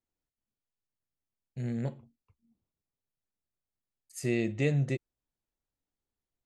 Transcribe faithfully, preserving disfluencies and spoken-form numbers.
Non, c'est D N D.